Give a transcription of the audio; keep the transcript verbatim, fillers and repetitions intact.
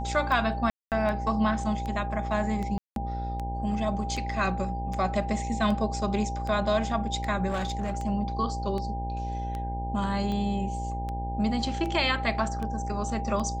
chocada com essa informação de que dá pra fazer vinho com jabuticaba. Vou até pesquisar um pouco sobre isso, porque eu adoro jabuticaba. Eu acho que deve ser muito gostoso. Mas me identifiquei até com as frutas que você trouxe,